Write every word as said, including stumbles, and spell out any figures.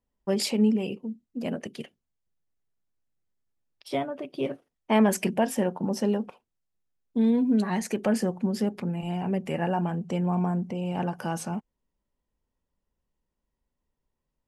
O el Shani le dijo, ya no te quiero, ya no te quiero. Además que el parcero, ¿cómo se lo... Mm, nada, es que el parcero, ¿cómo se pone a meter al amante, no amante, a la casa?